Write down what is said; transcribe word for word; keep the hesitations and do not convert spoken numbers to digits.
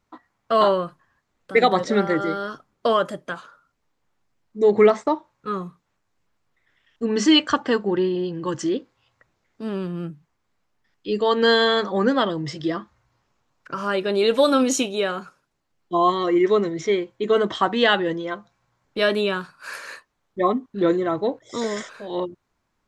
어, 난 내가 맞추면 되지. 내가, 어, 됐다. 너 골랐어? 어, 음식 카테고리인 거지. 음, 음. 이거는 어느 나라 음식이야? 아, 이건 일본 음식이야. 아, 일본 음식. 이거는 밥이야, 면이야? 면이야. 면? 면이라고? 어, 어,